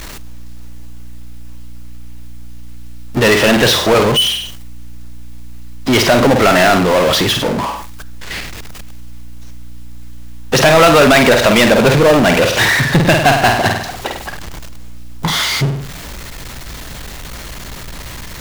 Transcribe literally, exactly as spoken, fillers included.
de diferentes juegos y están como planeando o algo así, supongo. Están hablando del Minecraft también, ¿te apetece probar el Minecraft?